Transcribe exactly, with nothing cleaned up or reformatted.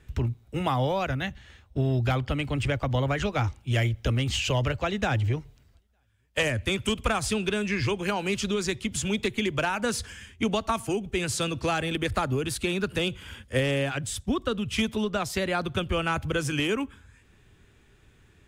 por uma hora, né? O Galo também, quando tiver com a bola, vai jogar. E aí também sobra qualidade, viu? É, tem tudo para ser um grande jogo, realmente duas equipes muito equilibradas e o Botafogo pensando, claro, em Libertadores, que ainda tem é, a disputa do título da Série A do Campeonato Brasileiro.